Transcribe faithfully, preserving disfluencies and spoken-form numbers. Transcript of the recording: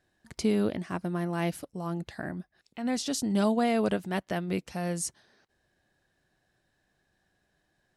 to and have in my life long term. And there's just no way I would have met them because